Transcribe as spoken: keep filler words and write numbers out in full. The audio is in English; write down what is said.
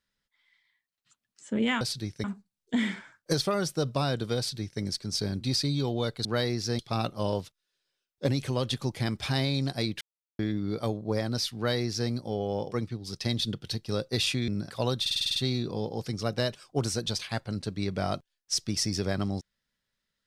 So yeah. Diversity thing. As far as the biodiversity thing is concerned, do you see your work as raising part of an ecological campaign? Are you trying to do awareness raising or bring people's attention to particular issue in ecology or, or things like that? Or does it just happen to be about species of animals?